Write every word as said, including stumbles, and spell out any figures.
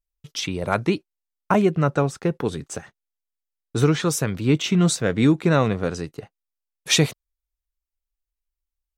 či rady a jednatelské pozice. Zrušil jsem většinu své výuky na univerzitě. Všechny